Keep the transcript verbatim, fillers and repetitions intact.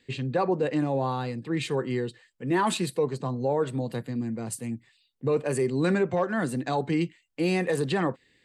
doubled the N O I in three short years, but now she's focused on large multifamily investing, both as a limited partner, as an L P, and as a general.